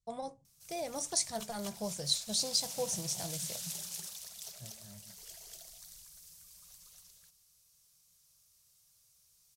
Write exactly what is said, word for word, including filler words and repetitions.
思って、もう少し簡単なコース、初心者コースにしたんですよ。はいはいはい。